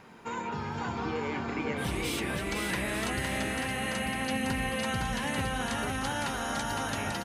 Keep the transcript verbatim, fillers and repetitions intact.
शर्म है